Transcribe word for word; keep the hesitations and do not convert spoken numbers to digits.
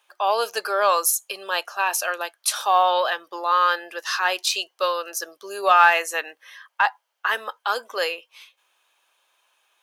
all of the girls in my class are like tall and blonde with high cheekbones and blue eyes, and I, I'm ugly.